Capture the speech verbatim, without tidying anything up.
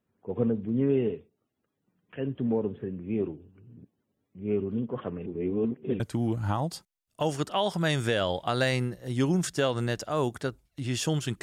kooku nag bu ñëwee xentu mboorum sëriñ bi wéeru wéeru niñ ko xamee naartoe haalt? Over het algemeen wel. Alleen Jeroen vertelde net ook dat je soms een